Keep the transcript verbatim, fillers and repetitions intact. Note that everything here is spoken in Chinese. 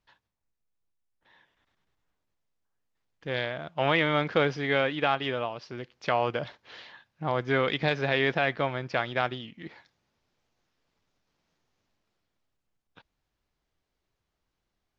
对，我们有一门课是一个意大利的老师教的，然后我就一开始还以为他在跟我们讲意大利语。